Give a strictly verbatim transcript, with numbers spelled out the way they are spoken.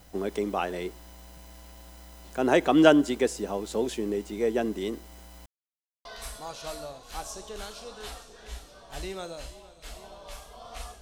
同佢敬拜你。更喺感恩節嘅時候數算你自己嘅恩典。